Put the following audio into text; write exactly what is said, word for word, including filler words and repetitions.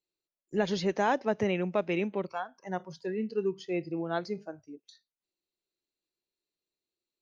La societat va tenir un paper important en la posterior introducció de tribunals infantils.